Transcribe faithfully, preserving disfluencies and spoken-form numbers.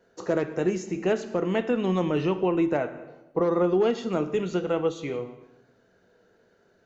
Les característiques permeten una major qualitat, però redueixen el temps de gravació.